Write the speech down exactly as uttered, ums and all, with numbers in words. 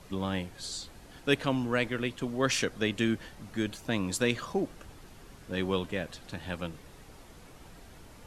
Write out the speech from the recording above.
lives. They come regularly to worship. They do good things. They hope they will get to heaven.